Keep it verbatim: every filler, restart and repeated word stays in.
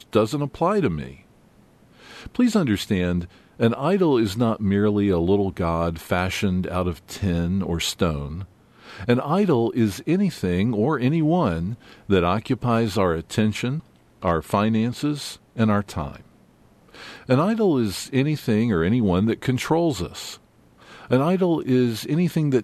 doesn't apply to me. Please understand, an idol is not merely a little god fashioned out of tin or stone. An idol is anything or anyone that occupies our attention, our finances, and our time. An idol is anything or anyone that controls us. An idol is anything that